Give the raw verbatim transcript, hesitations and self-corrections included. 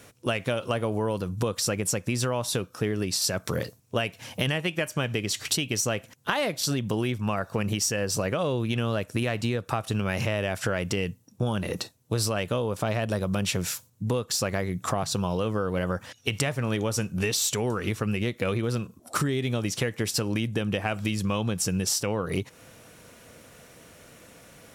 like a like a world of books. Like it's like these are all so clearly separate. Like, and I think that's my biggest critique is like, I actually believe Mark when he says like, oh, you know, like the idea popped into my head after I did Wanted was like, oh, if I had like a bunch of books, like I could cross them all over or whatever. It definitely wasn't this story from the get-go. He wasn't creating all these characters to lead them to have these moments in this story.